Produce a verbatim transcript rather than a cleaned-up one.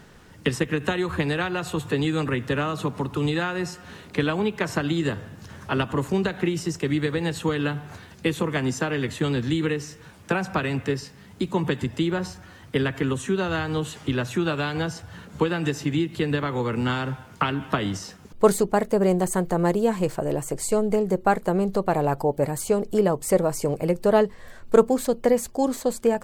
El secretario general ha sostenido en reiteradas oportunidades que la única salida a la profunda crisis que vive Venezuela es organizar elecciones libres, transparentes y competitivas en la que los ciudadanos y las ciudadanas puedan decidir quién deba gobernar al país. Por su parte, Brenda Santamaría, jefa de la sección del Departamento para la Cooperación y la Observación Electoral, propuso tres cursos de acción